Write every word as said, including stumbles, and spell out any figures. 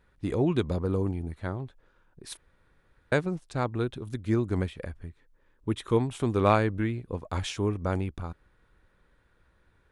The older Babylonian account is the seventh tablet of the Gilgamesh epic, which comes from the library of Ashur-bani-pal.